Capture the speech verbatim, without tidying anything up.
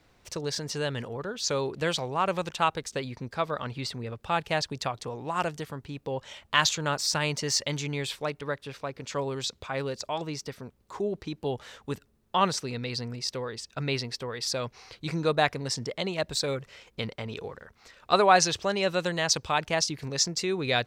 to listen to them in order. So there's a lot of other topics that you can cover on Houston We Have a Podcast. We talk to a lot of different people, astronauts, scientists, engineers, flight directors, flight controllers, pilots, all these different cool people with honestly amazingly stories, amazing stories. So you can go back and listen to any episode in any order. Otherwise, there's plenty of other NASA podcasts you can listen to. We got